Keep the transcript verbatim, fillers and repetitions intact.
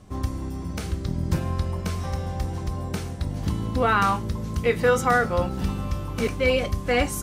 Wow, it feels horrible. They, this